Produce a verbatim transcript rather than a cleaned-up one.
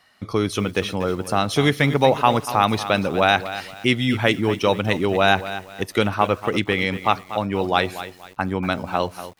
include some additional overtime. So if you think about how much time we spend at work, if you hate your job and hate your work, it's going to have a pretty big impact on your life and your mental health.